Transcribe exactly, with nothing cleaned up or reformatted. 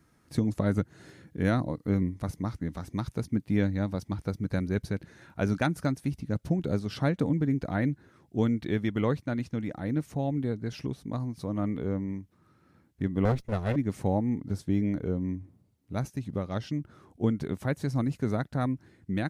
beziehungsweise ja, ähm, was macht was macht das mit dir, ja, was macht das mit deinem Selbstwert? Also ganz, ganz wichtiger Punkt, also schalte unbedingt ein und äh, wir beleuchten da nicht nur die eine Form der, des Schlussmachens, sondern ähm, wir beleuchten da einige Formen, deswegen ähm, lass dich überraschen und äh, falls wir es noch nicht gesagt haben, merk